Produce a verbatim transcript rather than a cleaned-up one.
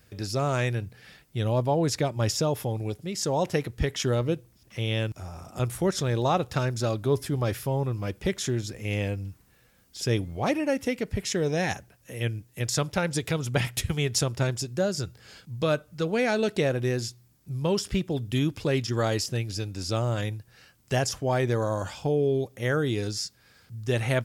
design. And, you know, I've always got my cell phone with me, so I'll take a picture of it. And uh, unfortunately, a lot of times I'll go through my phone and my pictures and say, why did I take a picture of that? And and sometimes it comes back to me and sometimes it doesn't. But the way I look at it is most people do plagiarize things in design. That's why there are whole areas that have